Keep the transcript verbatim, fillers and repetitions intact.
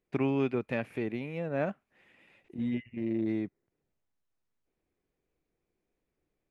Trudel, tem a feirinha, né? E,